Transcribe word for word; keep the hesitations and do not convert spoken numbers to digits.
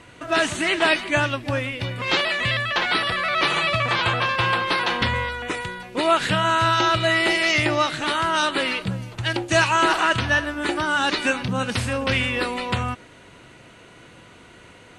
بس لك قلبي وخالي وخالي انت عاد للممات تنظر سوي